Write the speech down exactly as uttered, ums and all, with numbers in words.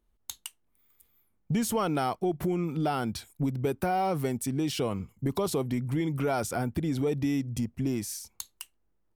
This one na open land with better ventilation because of the green grass and trees wey dey the place.